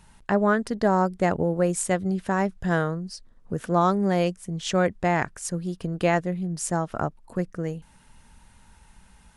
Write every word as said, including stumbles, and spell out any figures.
I want a dog that will weigh seventy-five pounds, with long legs and short back so he can gather himself up quickly.